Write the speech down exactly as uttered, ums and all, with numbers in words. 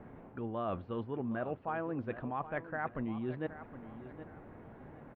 gloves. Those little metal filings that come off that crap when you're using it.